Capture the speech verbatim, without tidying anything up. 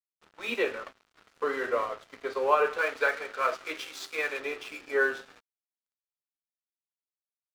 weed in them for your dogs, because a lot of times that can cause itchy skin and itchy ears.